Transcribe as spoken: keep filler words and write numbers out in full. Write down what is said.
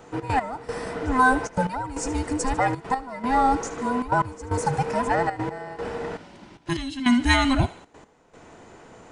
해요. 물론 두꺼운 오리진이 근처에 있다면 두꺼운 오리진을 선택하세요. 해주시면 대안으로